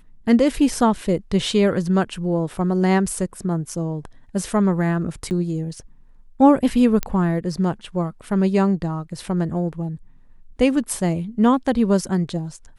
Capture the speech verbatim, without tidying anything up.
And if he saw fit to shear as much wool from a lamb six months old as from a ram of two years, or if he required as much work from a young dog as from an old one, they would say not that he was unjust,